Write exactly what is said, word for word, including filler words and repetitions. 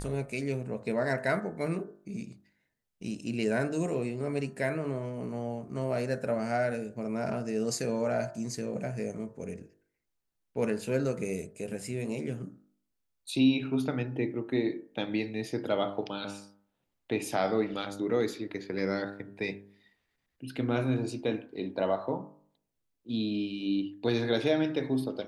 son aquellos los que van al campo, pues, ¿no? Y, y, y le dan duro. Y un americano no, no, no va a ir a trabajar en jornadas de doce horas, quince horas, digamos, por el, por el sueldo que, que reciben ellos, ¿no? Sí, justamente creo que también ese trabajo más pesado y más duro es el que se le da a gente pues, que más necesita el, el trabajo. Y pues desgraciadamente justo también